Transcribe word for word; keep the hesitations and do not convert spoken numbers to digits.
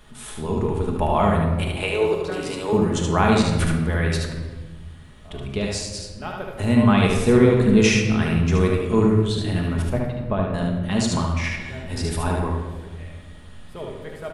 float over the bar and inhale the pleasing odors rising from various to the guests. And in my ethereal condition, I enjoy the odors and am affected by them as much as if I were